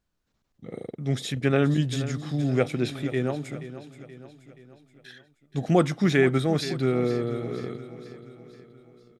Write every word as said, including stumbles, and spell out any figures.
Heu, donc style bien allumé, dit du coup ouverture d'esprit énorme, tu vois? Donc moi du coup j'avais besoin aussi de